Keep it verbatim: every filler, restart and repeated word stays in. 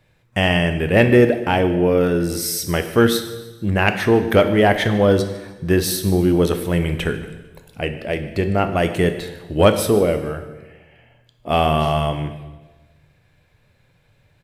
And it ended. I was, my first natural gut reaction was, this movie was a flaming turd. I, I did not like it whatsoever. Um,